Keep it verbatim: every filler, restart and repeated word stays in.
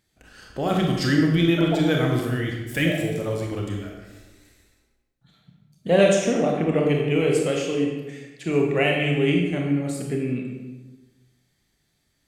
But a lot of people dream of being able to do that, and I was very thankful that I was able to do that. Yeah, that's true. A lot of people don't get to do it, especially to a brand new league. I mean, it must have been